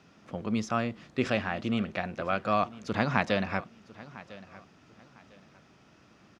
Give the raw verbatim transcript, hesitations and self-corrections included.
ผมก็มีสร้อยที่เคยหายที่นี่เหมือนกันแต่ว่าก็สุดท้ายก็หาเจอนะครับสุดท้ายก็หาเจอนะครับ